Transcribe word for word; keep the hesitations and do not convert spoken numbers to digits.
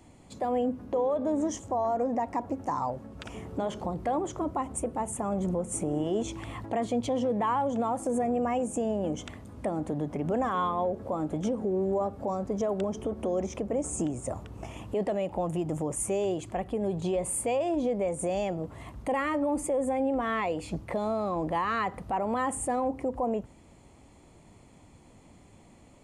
Estão em todos os fóruns da capital. Nós contamos com a participação de vocês para a gente ajudar os nossos animaizinhos, tanto do tribunal, quanto de rua, quanto de alguns tutores que precisam. Eu também convido vocês para que no dia seis de dezembro tragam seus animais, cão, gato, para uma ação que o comitê